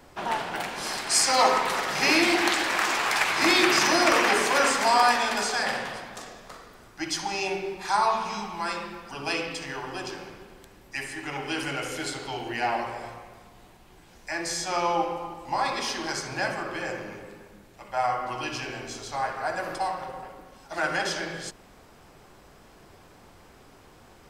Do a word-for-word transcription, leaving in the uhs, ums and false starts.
So he, he drew the first line in the sand between how you might relate to your religion if you're going to live in a physical reality. And so my issue has never been about religion in society. I never talked about it. I mean, I mentioned it.